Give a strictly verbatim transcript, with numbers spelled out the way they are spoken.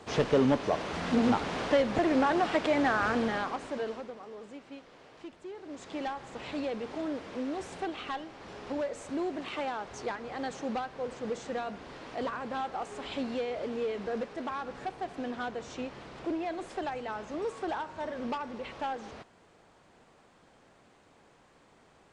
بشكل مطلق. نعم. طيب دربي، مع انه حكينا عن عصر الهضم الوظيفي، في كثير مشكلات صحيه بيكون نصف الحل هو اسلوب الحياه، يعني انا شو باكل، شو بشرب، العادات الصحيه اللي بتبعها بتخفف من هذا الشيء، تكون هي نصف العلاج، والنصف الاخر البعض بيحتاج